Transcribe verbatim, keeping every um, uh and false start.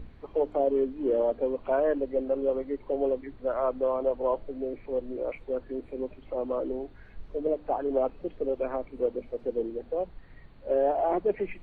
خۆپارێزیە واتە وقایە لەگەڵ لەڕێگەی کۆمەڵە ئادەوانە بڕاستکردنەوەی فۆرمی ئاشتیاکردنی سەرەت و سامان و کۆمەڵە تعلیمات تر لە داهاتوودا دەستەکە دەنگەکە هەدەفێکی